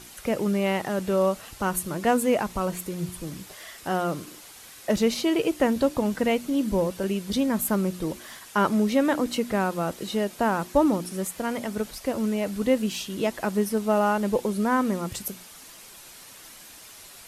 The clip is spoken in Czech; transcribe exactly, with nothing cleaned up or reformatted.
unie do pásma Gazy a Palestincům. Řešili i tento konkrétní bod lídři na summitu a můžeme očekávat, že ta pomoc ze strany Evropské unie bude vyšší, jak avizovala nebo oznámila